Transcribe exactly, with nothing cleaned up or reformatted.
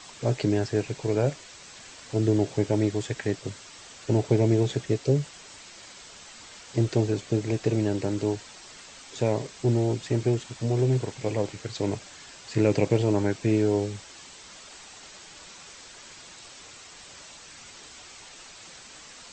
¿A qué me hace recordar? Cuando uno juega amigo secreto. Uno juega amigo secreto, entonces pues le terminan dando, o sea, uno siempre busca como lo mejor para la otra persona. Si la otra persona me pidió,